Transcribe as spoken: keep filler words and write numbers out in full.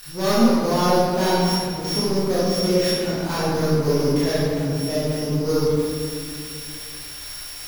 One wild plant, the full constellation of Alba will return from fledgling woods.